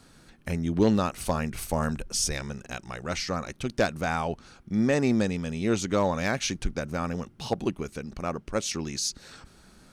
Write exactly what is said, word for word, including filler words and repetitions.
and you will not find farmed salmon at my restaurant. I took that vow many, many, many years ago, and I actually took that vow and I went public with it and put out a press release